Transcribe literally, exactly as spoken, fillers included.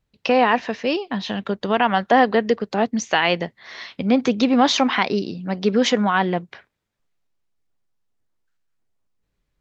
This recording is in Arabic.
الحكاية عارفة في إيه؟ عشان كنت مرة عملتها بجد كنت عيط من السعادة. ان انت تجيبي مشروم حقيقي، ما تجيبيهوش المعلب.